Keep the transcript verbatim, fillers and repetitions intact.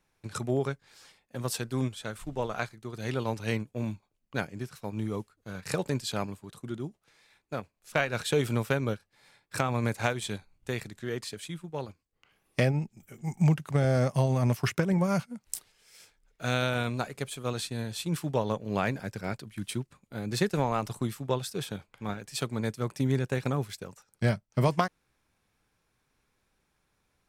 geboren. En wat zij doen, zij voetballen eigenlijk door het hele land heen om, nou, in dit geval nu ook uh, geld in te zamelen voor het goede doel. Nou, vrijdag zeven november gaan we met Huizen tegen de Creators F C voetballen. En moet ik me al aan een voorspelling wagen? Uh, nou, ik heb ze wel eens uh, zien voetballen online, uiteraard, op YouTube. Uh, er zitten wel een aantal goede voetballers tussen. Maar het is ook maar net welk team je er tegenover stelt. Ja, en wat maakt